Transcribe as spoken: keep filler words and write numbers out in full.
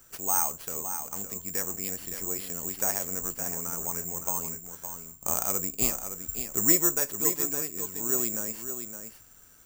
loud, so loud. I don't think you'd ever be in a situation, at least I haven't ever been, when I wanted more volume uh, out of the amp. The reverb that's built into it is really nice.